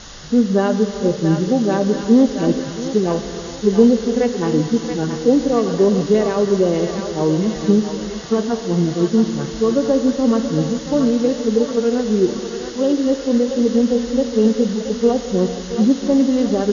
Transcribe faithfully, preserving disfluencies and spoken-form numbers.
Os dados foram divulgados no site oficial, segundo o secretário de Estado Controlador-Geral do D F, Paulo Martins. A plataforma vai juntar todas as informações disponíveis sobre o coronavírus, além de responder perguntas frequentes da população e disponibilizar